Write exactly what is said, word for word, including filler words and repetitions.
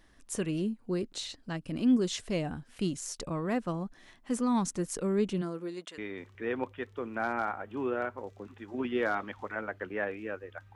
Tsuri, which, like an English fair, feast or revel, has lost its original religion. Creemos que esto en nada ayuda o contribuye a mejorar la calidad de vida de las